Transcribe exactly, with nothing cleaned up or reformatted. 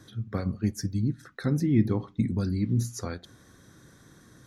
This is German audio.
Beim Rezidiv kann sie jedoch die Überlebenszeit